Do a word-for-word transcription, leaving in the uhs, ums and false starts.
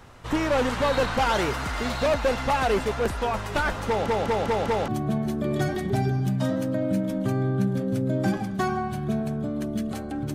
Tiro il gol del pari, il gol del pari su questo attacco.